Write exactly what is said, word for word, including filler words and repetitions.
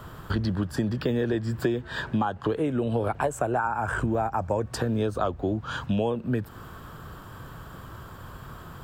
re di butseng di kenyeleditse matlo e leng hore a sala a agiwa about ten years ago mo